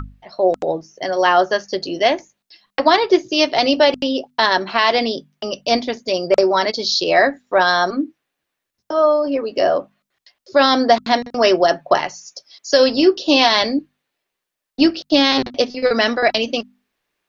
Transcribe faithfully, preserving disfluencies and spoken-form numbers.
holds and allows us to do this. I wanted to see if anybody um, had anything interesting they wanted to share from, oh, here we go, from the Hemingway Web Quest. So you can, you can, if you remember anything